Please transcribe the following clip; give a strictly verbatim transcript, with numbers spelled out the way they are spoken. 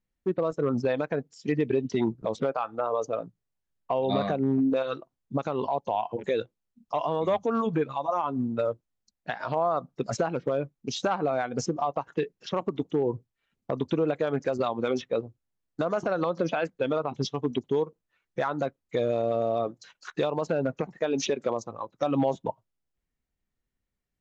في مثلا زي مكنه ثري دي برينتنج لو سمعت عنها مثلا، او اه. مكن مكن القطع او كده. أو- الموضوع مم. كله بيبقى عباره عن، يعني هو بتبقى سهله شويه، مش سهله يعني، بس يبقى تحت اشراف الدكتور. الدكتور يقول لك اعمل كذا او ما تعملش كذا. لا مثلا لو انت مش عايز تعملها تحت اشراف الدكتور، في عندك آه، اختيار مثلا انك تروح تكلم شركه مثلا او تكلم مصنع.